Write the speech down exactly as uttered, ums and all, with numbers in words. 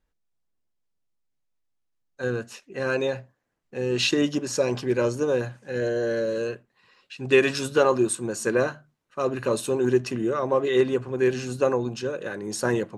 Evet yani e, şey gibi sanki biraz değil mi? E, şimdi deri cüzdan alıyorsun mesela. Fabrikasyonu üretiliyor ama bir el yapımı deri cüzdan olunca yani insan yapımı.